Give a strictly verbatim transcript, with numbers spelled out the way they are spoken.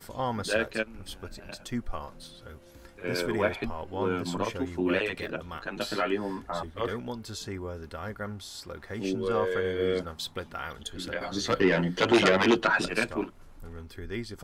For armor set, I've split it into two parts. So this video is part one. This will show you where to get the maps. So if you don't want to see where the diagrams locations are for any reason, I've split that out into a separate. We run through these. If